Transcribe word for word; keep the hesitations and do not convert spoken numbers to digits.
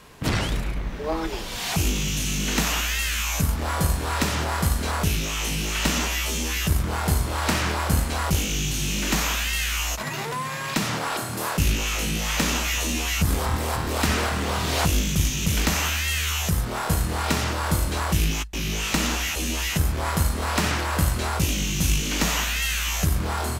Warning.